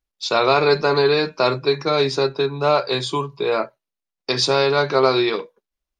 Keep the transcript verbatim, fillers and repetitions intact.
Sagarretan ere tarteka izaten da ezurtea, esaerak hala dio.